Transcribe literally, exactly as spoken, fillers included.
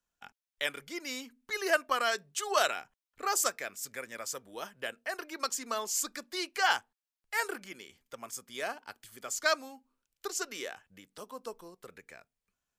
Energini, pilihan para juara. Rasakan segarnya rasa buah dan energi maksimal seketika. Energini, teman setia aktivitas kamu. Tersedia di toko-toko terdekat.